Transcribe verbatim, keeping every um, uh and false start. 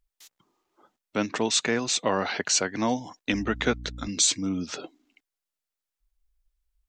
Ventral scales are hexagonal, imbricate and smooth.